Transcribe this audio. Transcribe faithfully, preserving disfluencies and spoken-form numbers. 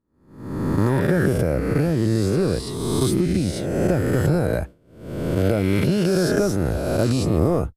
Но как это правильно сделать? Поступить так, как надо? Там в книге рассказано, объяснено.